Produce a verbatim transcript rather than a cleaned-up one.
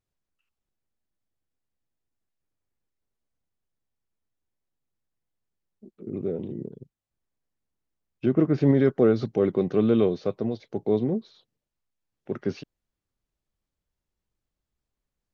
Verde anime. Yo creo que sí miré por eso, por el control de los átomos tipo cosmos, porque sí